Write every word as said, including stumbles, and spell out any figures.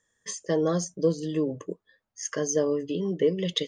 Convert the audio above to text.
«Сте нас до злюбу», – сказав він, дивлячись